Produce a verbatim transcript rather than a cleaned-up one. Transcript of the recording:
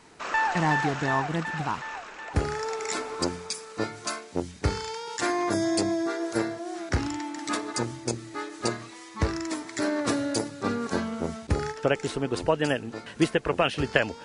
Radio Beograd dva. Rekli su mi, gospodine, vi ste propanšili temu.